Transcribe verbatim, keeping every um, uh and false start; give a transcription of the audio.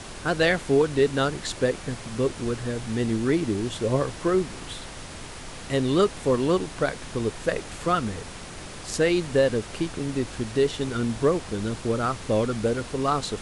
I therefore did not expect that the book would have many readers or approvers, and looked for little practical effect from it, save that of keeping the tradition unbroken of what I thought a better philosophy.